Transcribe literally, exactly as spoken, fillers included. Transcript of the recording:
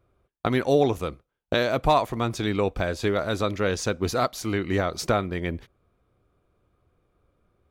I mean, all of them. Uh, apart from Anthony Lopez, who, as Andreas said, was absolutely outstanding. And